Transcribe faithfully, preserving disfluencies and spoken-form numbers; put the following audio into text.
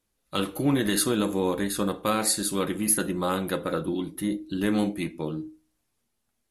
Alcuni dei suoi lavori sono apparsi sulla rivista di manga per adulti "Lemon People".